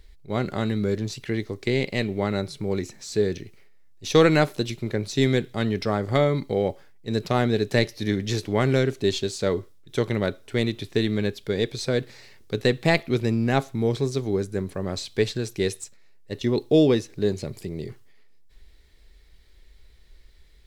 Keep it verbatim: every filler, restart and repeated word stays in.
one on emergency critical care, and one on Smalley's surgery. They're short enough that you can consume it on your drive home or in the time that it takes to do just one load of dishes, so we're talking about twenty to thirty minutes per episode, but they're packed with enough morsels of wisdom from our specialist guests that you will always learn something new.